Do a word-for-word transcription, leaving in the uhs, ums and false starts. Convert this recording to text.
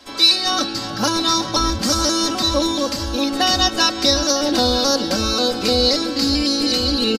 घरों इंदर प्यार लगे।